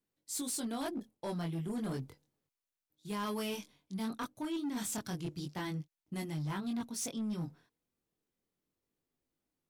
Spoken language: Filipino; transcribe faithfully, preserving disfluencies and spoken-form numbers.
susunod o malulunod. Yahweh, nang ako'y nasa kagipitan, nanalangin ako sa inyo